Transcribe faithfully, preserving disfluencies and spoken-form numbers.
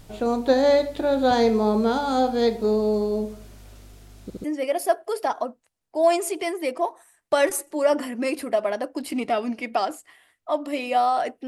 वगैरह सब कुछ था, और कोइंसिडेंस देखो पर्स पूरा घर में ही छूटा पड़ा था, कुछ नहीं था उनके पास। अब भैया